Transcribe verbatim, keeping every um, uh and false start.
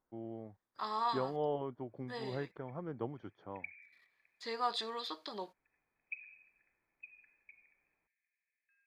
아, 영어도 공부할 네. 겸 하면 너무 좋죠. 제가 주로 썼던 어